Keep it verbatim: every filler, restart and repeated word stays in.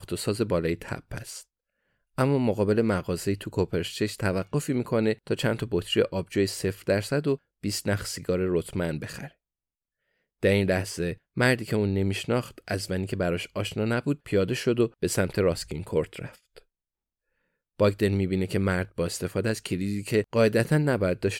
و ساز بالای تپ است. اما مقابل مغازه‌ای تو کوپرچش توقفی میکنه تا چند تا بطری آبجوی صفر درصد و بیست نخ سیگار رتمن بخره. در این لحظه مردی که اون نمیشناخت از ونی که براش آشنا نبود پیاده شد و به سمت راسکین کورت رفت. باگدن میبینه که مرد با استفاده از کلیدی که قاعدتاً نباید داشته